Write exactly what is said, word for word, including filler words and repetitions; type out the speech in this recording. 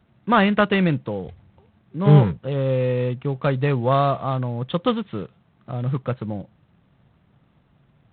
まあエンターテインメントの、うん、えー、業界ではあのちょっとずつあの復活も